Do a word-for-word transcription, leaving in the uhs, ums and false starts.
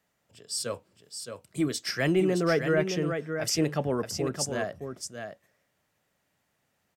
So, so he was trending, he was in, the right trending in the right direction. I've seen a couple of reports, a couple that, reports that